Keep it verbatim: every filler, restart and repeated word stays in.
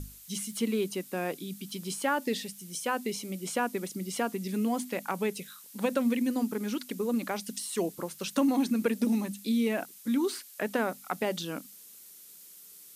десятилетий. Это и пятидесятые, шестидесятые, семидесятые, восьмидесятые, девяностые. А в, этих, в этом временном промежутке было, мне кажется, все просто, что можно придумать. И плюс это, опять же,